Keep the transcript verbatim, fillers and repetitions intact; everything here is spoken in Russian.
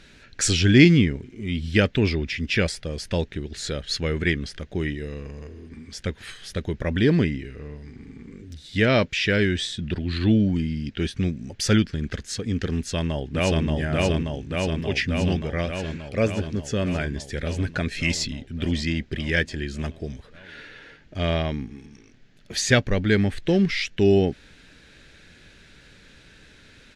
К сожалению, я тоже очень часто сталкивался в свое время с такой, с, так, с такой проблемой. Я общаюсь, дружу, и, то есть, ну, абсолютно интер, интернационал, да, у меня, да, зонал, да, зонал, очень да, много зонал, раз, да, разных зонал, национальностей, да, разных конфессий, да, друзей, приятелей, знакомых. А, вся проблема в том, что